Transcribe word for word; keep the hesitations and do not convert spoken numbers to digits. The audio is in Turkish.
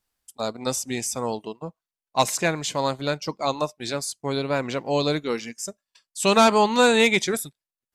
abi nasıl bir insan olduğunu. Askermiş falan filan çok anlatmayacağım. Spoiler vermeyeceğim. Oraları göreceksin. Sonra abi onunla neye geçiriyorsun?